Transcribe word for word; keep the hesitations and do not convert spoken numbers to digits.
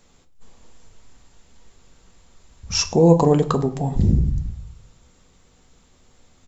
школа кролика бо бо